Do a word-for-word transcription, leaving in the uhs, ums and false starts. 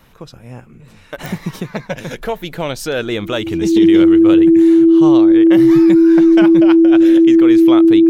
Of course I am. Coffee connoisseur Liam Blake in the studio, everybody. Hi. He's got his flat peak